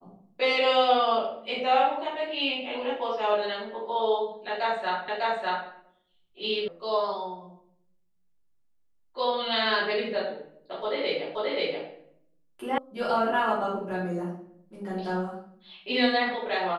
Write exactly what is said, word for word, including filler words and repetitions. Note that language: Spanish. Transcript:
Pero estaba buscando aquí algunas cosas, ordenando un poco la casa, la casa y con, con la revista Tú. ¿Te acuerdas de ella? ¿Acuerdas de ella? Claro, yo ahorraba para comprármela. Me encantaba. ¿Y dónde las comprabas?